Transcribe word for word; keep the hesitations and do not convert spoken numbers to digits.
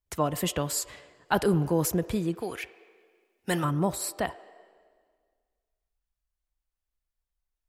var det förstås att umgås med pigor. Men man måste.